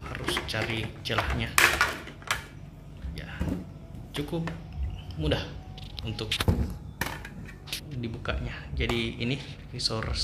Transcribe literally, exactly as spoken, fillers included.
harus cari celahnya. Ya, cukup mudah untuk dibukanya. Jadi ini visor